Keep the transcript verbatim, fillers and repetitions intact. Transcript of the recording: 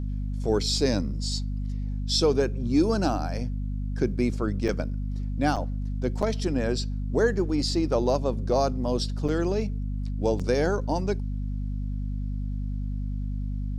for sins so that you and I could be forgiven. Now, the question is, where do we see the love of God most clearly? Well, there on the